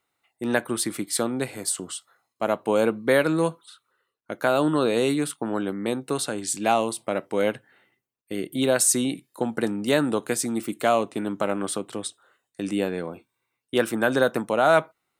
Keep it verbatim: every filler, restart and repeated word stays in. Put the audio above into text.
en la crucifixión de Jesús, para poder verlos a cada uno de ellos como elementos aislados, para poder eh, ir así comprendiendo qué significado tienen para nosotros el día de hoy. Y al final de la temporada